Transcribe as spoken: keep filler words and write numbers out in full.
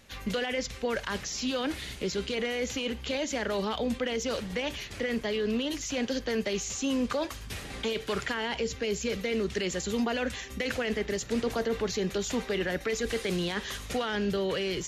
dólares por acción. Eso quiere decir que se arroja un precio de treinta y un mil ciento setenta y cinco Eh, por cada especie de nutresa. Esto es un valor del cuarenta y tres punto cuatro por ciento superior al precio que tenía cuando eh,